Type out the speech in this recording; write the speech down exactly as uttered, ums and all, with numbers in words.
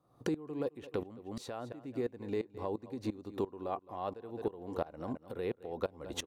യോടുള്ള ഇഷ്ടവും ശാന്തിനികേതനിലെ ഭൗതിക ജീവിതത്തോടുള്ള ആദരവ് കുറവും കാരണം റേ പോകാൻ മടിച്ചു.